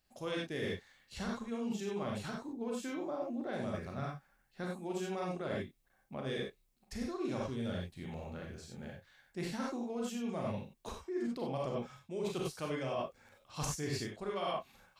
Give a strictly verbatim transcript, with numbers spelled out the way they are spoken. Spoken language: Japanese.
超えてひゃくよんじゅうまん、ひゃくごじゅうまんぐらいまでかな、ひゃくごじゅうまんぐらいまで手取りが増えないという問題ですよね。で、ひゃくごじゅうまん超えるとまたもう一つ壁が発生して、これは